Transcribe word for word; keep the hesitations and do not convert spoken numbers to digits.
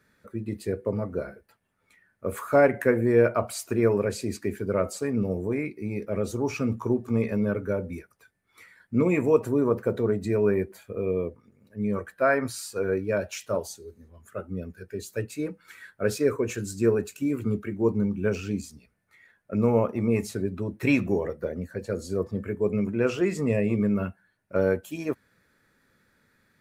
как видите, помогают. В Харькове обстрел Российской Федерации новый, и разрушен крупный энергообъект. Ну и вот вывод, который делает Нью-Йорк Таймс. Я читал сегодня вам фрагмент этой статьи. Россия хочет сделать Киев непригодным для жизни. Но имеется в виду три города. Они хотят сделать непригодным для жизни, а именно Киев,